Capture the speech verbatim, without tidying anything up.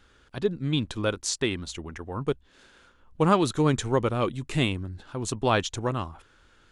I didn't mean to let it stay, Mister Winterbourne, but when I was going to rub it out you came, and I was obliged to run off.